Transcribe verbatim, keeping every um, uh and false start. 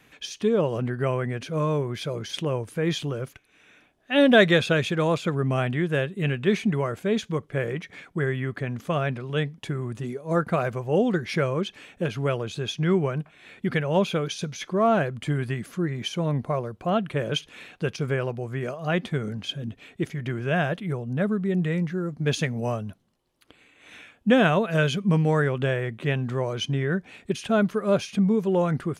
still undergoing its oh-so-slow facelift. And I guess I should also remind you that in addition to our Facebook page, where you can find a link to the archive of older shows, as well as this new one, you can also subscribe to the free Song Parlor podcast that's available via iTunes. And if you do that, you'll never be in danger of missing one. Now, as Memorial Day again draws near, it's time for us to move along to a